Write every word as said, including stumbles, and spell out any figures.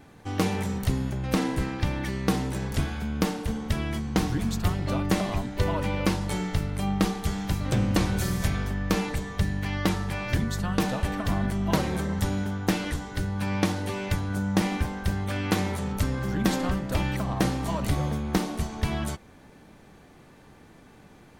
Dreamstime dot com audio. Dreamstime dot com audio. Dreamstime dot com audio.